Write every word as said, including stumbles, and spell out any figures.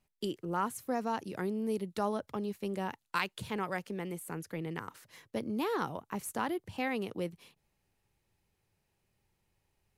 It lasts forever. You only need a dollop on your finger. I cannot recommend this sunscreen enough. But now I've started pairing it with